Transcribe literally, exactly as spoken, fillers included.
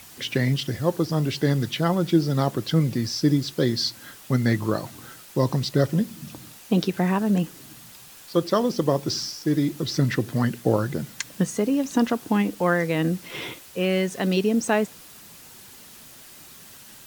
Exchange to help us understand the challenges and opportunities cities face when they grow. Welcome, Stephanie. Thank you for having me. So tell us about the city of Central Point, Oregon. The city of Central Point, Oregon is a medium-sized